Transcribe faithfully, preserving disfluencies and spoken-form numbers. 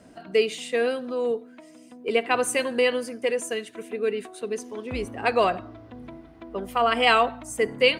deixando... Ele acaba sendo menos interessante para o frigorífico sob esse ponto de vista. Agora, vamos falar real, setenta